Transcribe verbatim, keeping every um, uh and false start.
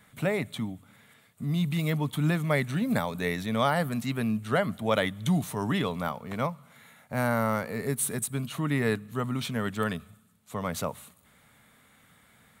play to me being able to live my dream nowadays. You know, I haven't even dreamt what I do for real now, you know? Uh, it's, it's been truly a revolutionary journey for myself.